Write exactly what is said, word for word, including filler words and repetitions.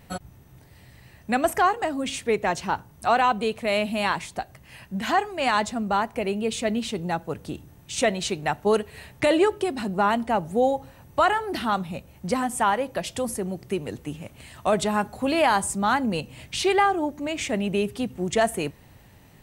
नमस्कार, मैं हूं श्वेता झा और आप देख रहे हैं आज तक। धर्म में आज हम बात करेंगे शनि शिंगणापुर की। शनि शिंगणापुर कलयुग के भगवान का वो परम धाम है जहां सारे कष्टों से मुक्ति मिलती है और जहां खुले आसमान में शिला रूप में शनिदेव की पूजा से